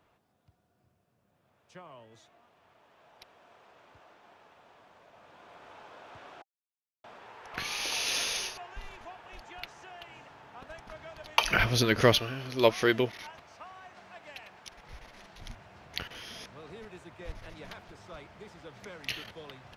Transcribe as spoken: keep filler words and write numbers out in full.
Charles. That wasn't across me. It was a lob free ball. Well, here it is again, and you have to say this is a very good volley.